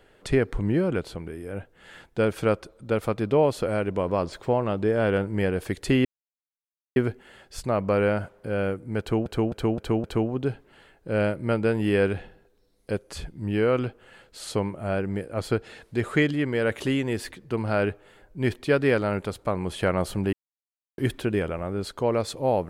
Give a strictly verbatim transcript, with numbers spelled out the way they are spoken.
te på mjölet som det ger. Därför att, därför att idag så är det bara valskvarnar. Det är en mer effektiv, snabbare eh, metod, to, to, to, tod, eh, men den ger ett mjöl som är mer, alltså det skiljer mera kliniskt de här nyttiga delarna av spannmålskärnan som ligger i yttre delarna. Det skalas av